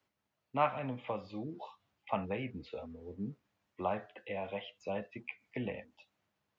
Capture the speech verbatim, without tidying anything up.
Nach einem Versuch, van Weyden zu ermorden, bleibt er rechtzeitig gelähmt.